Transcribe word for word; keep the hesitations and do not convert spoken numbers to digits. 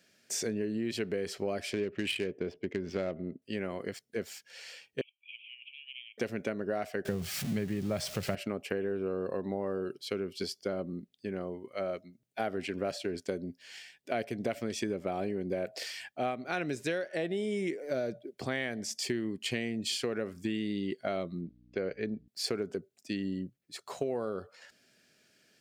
and your user base will actually appreciate this because, um, you know, if, if, if different demographic of maybe less professional traders or, or more sort of just, um, you know, um, average investors, then I can definitely see the value in that. Um, Adam, is there any uh, plans to change sort of the, um, the in, sort of the, the core